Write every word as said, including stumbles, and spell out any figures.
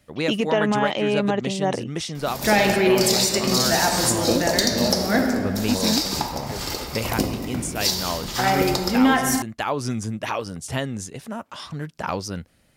We have former directors of admissions and admissions officers. Dry ingredients are sticking to the apples a little better. More. Amazing people. They have the inside knowledge. I do not. Thousands and thousands and thousands, tens, if not a hundred thousand